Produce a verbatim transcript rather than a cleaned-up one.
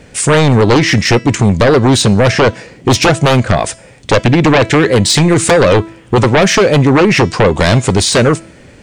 fraying relationship between Belarus and Russia is Jeff Mankoff, Deputy Director and Senior Fellow with the Russia and Eurasia Program for the Center